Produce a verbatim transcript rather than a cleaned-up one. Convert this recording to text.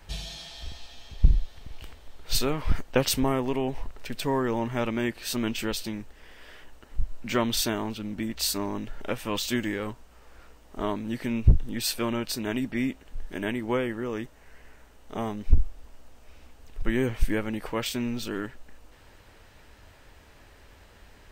So, that's my little tutorial on how to make some interesting drum sounds and beats on F L Studio. Um, you can use fill notes in any beat, in any way, really. Um, but yeah, if you have any questions or